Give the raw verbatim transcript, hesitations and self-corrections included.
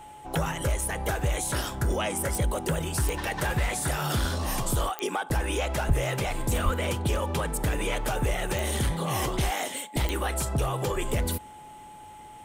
Kwalesa tabesha Waisa sheko tualishika tabesha So ima kabiye kabebe Until they kill but kabiye kabebe Hey, nari wachijobo bidetu